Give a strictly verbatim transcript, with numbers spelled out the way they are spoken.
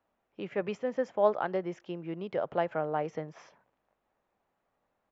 If your businesses falls under this scheme, you need to apply for a license.